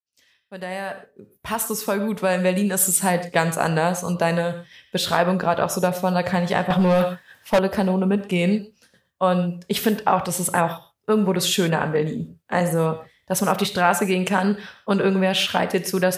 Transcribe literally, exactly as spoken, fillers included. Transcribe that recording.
Von daher passt es voll gut, weil in Berlin ist es halt ganz anders und deine Beschreibung gerade auch so davon, da kann ich einfach nur volle Kanone mitgehen. Und ich finde auch, das ist auch irgendwo das Schöne an Berlin. Also, dass man auf die Straße gehen kann und irgendwer schreit dir zu, dass